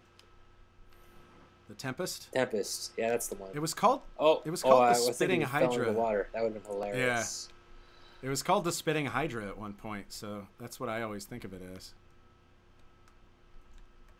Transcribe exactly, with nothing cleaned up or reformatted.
The Tempest? Tempest. Yeah, that's the one. It was called Oh, it was called oh, the was Spitting Hydra. In the water. That would have been hilarious. Yeah. It was called the Spitting Hydra at one point, so that's what I always think of it as.